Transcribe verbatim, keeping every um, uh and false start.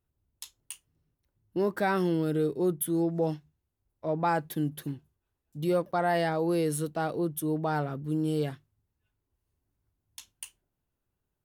Nwoke ahụ nwere otu ụgbọ ọgba tum tum, diọkpara ya wee zụta otu ụgbọala bunye ya.